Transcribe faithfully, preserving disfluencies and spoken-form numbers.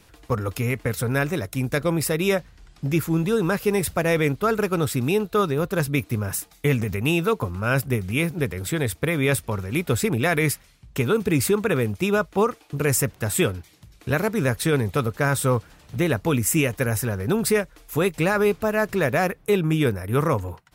por lo que personal de la Quinta Comisaría difundió imágenes para eventual reconocimiento de otras víctimas. El detenido, con más de diez detenciones previas por delitos similares, quedó en prisión preventiva por receptación. La rápida acción, en todo caso, de la policía tras la denuncia fue clave para aclarar el millonario robo.